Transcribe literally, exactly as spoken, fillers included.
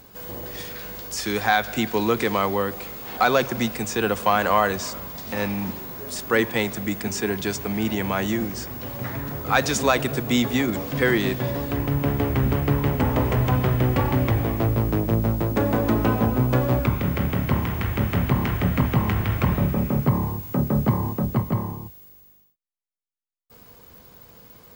To have people look at my work. I like to be considered a fine artist, and spray paint to be considered just the medium I use. I just like it to be viewed, period.